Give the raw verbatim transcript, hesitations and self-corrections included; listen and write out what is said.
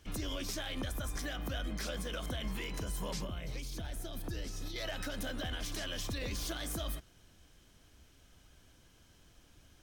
Sieh ruhig ein, dass das knapp werden könnte, doch dein Weg ist vorbei. Ich scheiß auf dich, jeder könnte an deiner Stelle stehen. Ich scheiß auf